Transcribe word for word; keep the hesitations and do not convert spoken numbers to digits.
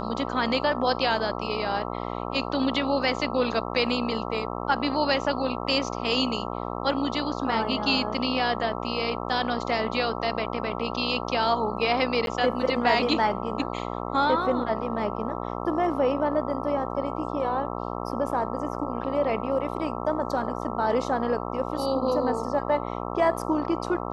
मुझे खाने का बहुत याद आती है यार। एक तो मुझे वो वैसे गोलगप्पे नहीं मिलते, अभी वो वैसा गोल टेस्ट है ही नहीं। और मुझे उस हाँ मैगी की यार, इतनी याद आती है, इतना नॉस्टैल्जिया होता है बैठे बैठे कि ये क्या हो गया है मेरे साथ, मुझे टिफिन वाली मैगी। मैगी ना, टिफिन हाँ। वाली मैगी ना। तो मैं वही वाला दिन तो याद कर रही थी कि यार सुबह सात बजे स्कूल के लिए रेडी हो रही है, फिर एकदम अचानक से बारिश आने लगती है, फिर स्कूल ओहो। से मैसेज आता है कि आज स्कूल की छुट्टी